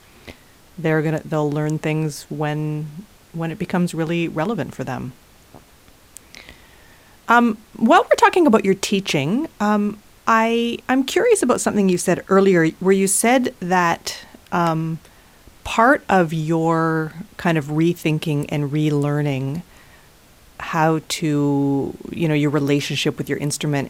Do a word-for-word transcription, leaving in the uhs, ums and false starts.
They're gonna they'll learn things when when it becomes really relevant for them. Um, while we're talking about your teaching, um, I I'm curious about something you said earlier, where you said that um, part of your kind of rethinking and relearning how to, you know, your relationship with your instrument